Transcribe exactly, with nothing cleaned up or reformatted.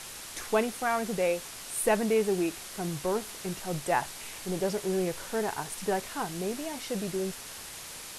twenty-four hours a day, seven days a week, from birth until death. And it doesn't really occur to us to be like, huh, maybe I should be doing